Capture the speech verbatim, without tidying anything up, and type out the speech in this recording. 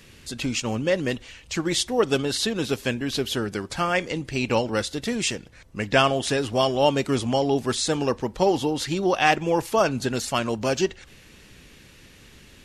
constitutional amendment to restore them as soon as offenders have served their time and paid all restitution. McDonald says while lawmakers mull over similar proposals, he will add more funds in his final budget.